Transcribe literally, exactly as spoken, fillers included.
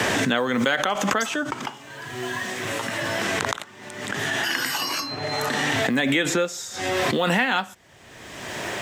Now we're going to back off the pressure. And that gives us one half